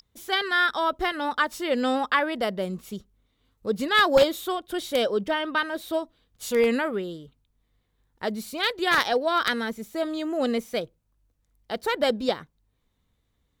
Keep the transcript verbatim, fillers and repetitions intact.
Sena openo achiri no aredadanti. Ojina we so to she odwanba no so chiri no re. Adusua dia ewo anansesem yi mu ne se. Eto da bia